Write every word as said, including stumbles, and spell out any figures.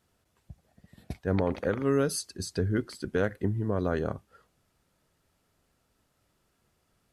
Der Mount Everest ist der höchste Berg im Himalaya.